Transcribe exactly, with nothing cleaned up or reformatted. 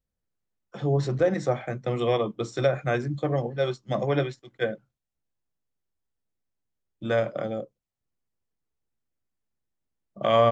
هو صدقني صح، انت مش غلط، بس لا احنا عايزين نكرم اولى بس مأهولة بسلوكان. لا لا. اه